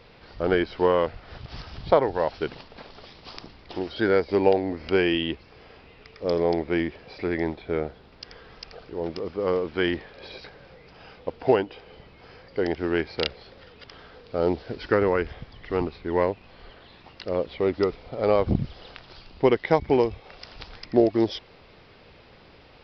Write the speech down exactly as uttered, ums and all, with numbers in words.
and these were saddle grafted. You can see there's the long V, a long V slitting into a V, a point going into a recess, and it's grown away tremendously well. Uh, it's very good, and I've put a couple of Morgan's